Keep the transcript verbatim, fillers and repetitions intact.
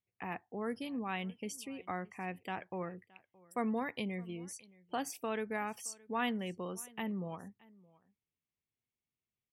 at Oregon Wine History Archive dot org for more interviews, plus photographs, wine labels, and more.